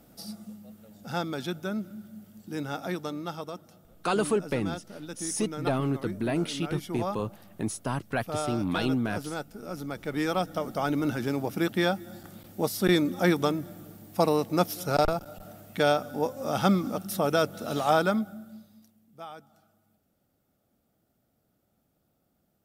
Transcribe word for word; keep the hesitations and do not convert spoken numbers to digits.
هامة جدا لأنها أيضا نهضت. Colorful pens. Sit down with a blank sheet of paper and start practicing mind maps. أزمة كبيرة تعاني منها جنوب أفريقيا، والصين أيضا فرضت نفسها كأهم اقتصادات العالم بعد